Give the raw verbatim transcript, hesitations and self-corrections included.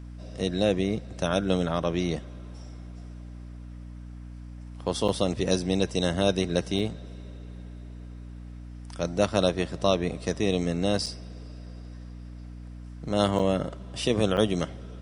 إلا بتعلم العربية، خصوصا في أزمنتنا هذه التي قد دخل في خطاب كثير من الناس ما هو شبه العجمة